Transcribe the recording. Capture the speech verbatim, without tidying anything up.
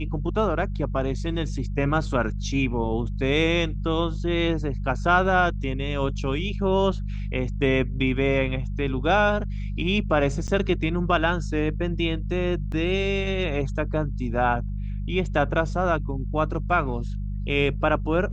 mi computadora que aparece en el sistema su archivo. Usted entonces es casada, tiene ocho hijos, este, vive en este lugar y parece ser que tiene un balance pendiente de esta cantidad y está atrasada con cuatro pagos. Eh, para poder